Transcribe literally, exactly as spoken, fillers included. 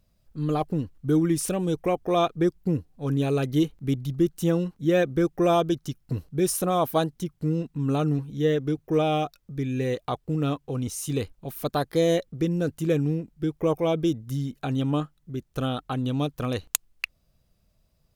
mlakung bewuli sram me kula-kula bekun onialaje bedi betião ye bekula betikun besram afan tikun mlanu ye bekula bele akuna onisile ofatake benantilenu bekula-kula bedi aniama betran aniama tranle.